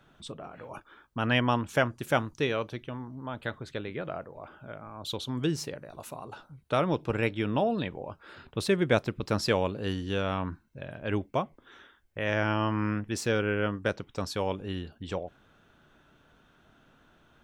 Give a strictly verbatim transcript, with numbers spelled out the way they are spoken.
Sådär då. Men är man femtio femtio, jag tycker man kanske ska ligga där då. Så som vi ser det i alla fall. Däremot på regional nivå, då ser vi bättre potential i eh, Europa. Eh, vi ser bättre potential i Japan.